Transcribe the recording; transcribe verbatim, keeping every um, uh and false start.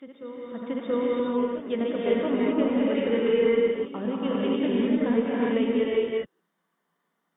அச்சச்சோ, எனக்கு வெப்பம் அதிகரித்து வருகிறது. அருகில் எண்ணெய் காய்ச்சவில்லை.